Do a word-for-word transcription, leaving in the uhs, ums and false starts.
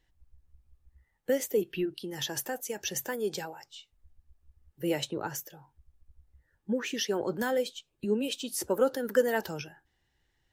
Bez tej piłki nasza stacja przestanie działać, wyjaśnił Astro. Musisz ją odnaleźć i umieścić z powrotem w generatorze.